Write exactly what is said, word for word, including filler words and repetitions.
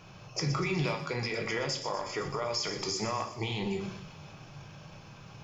The green lock in the address bar of your browser does not mean you